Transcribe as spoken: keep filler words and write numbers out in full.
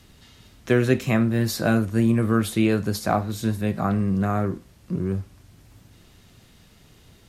There is a campus of the University of the South Pacific on Nauru.